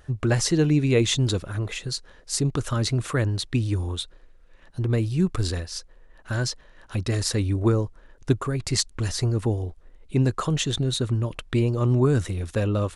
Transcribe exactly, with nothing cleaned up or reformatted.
blessed alleviations of anxious, sympathizing friends be yours, and may you possess, as I dare say you will, the greatest blessing of all, in the consciousness of not being unworthy of their love,